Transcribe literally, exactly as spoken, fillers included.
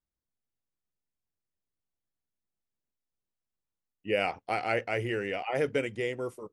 Yeah, I, I, I hear you. I have been a gamer for